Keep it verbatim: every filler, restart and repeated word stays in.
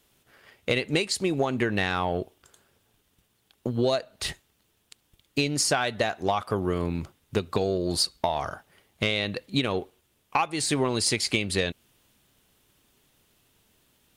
And it makes me wonder now what inside that locker room the goals are. And, you know, obviously we're only six games in.